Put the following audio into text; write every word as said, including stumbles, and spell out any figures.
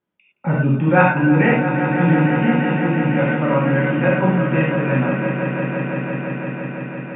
Es doctorà en Dret i en Ciències Polítiques per la Universitat Complutense de Madrid.